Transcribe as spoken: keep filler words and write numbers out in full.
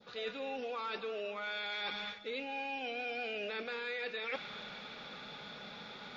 اتخذوه عدوا إنما يدعو